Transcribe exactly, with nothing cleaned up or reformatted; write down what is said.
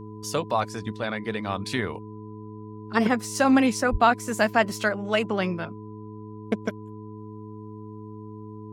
soapboxes you plan on getting on too? I have so many soapboxes, I've had to start labeling them.